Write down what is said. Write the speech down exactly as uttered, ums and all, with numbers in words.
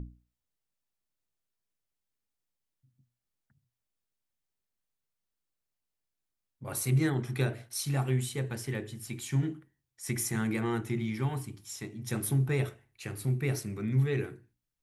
Bon, c'est bien en tout cas. S'il a réussi à passer la petite section, c'est que c'est un gamin intelligent, c'est qu'il sait- il tient de son père. Il tient de son père, c'est une bonne nouvelle.